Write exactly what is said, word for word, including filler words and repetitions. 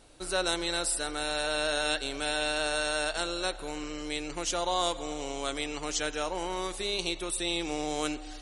نزل من السماء ماء لكم منه شراب ومنه شجر فيه تسيمون